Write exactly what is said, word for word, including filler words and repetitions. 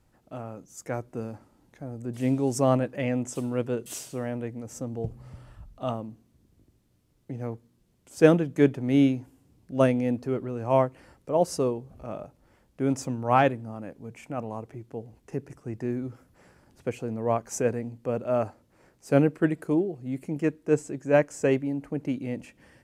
Uh, it's got the kind of the jingles on it and some rivets surrounding the cymbal. Um, you know, sounded good to me, laying into it really hard, but also uh, doing some riding on it, which not a lot of people typically do, especially in the rock setting, but uh, sounded pretty cool. You can get this exact Sabian twenty inch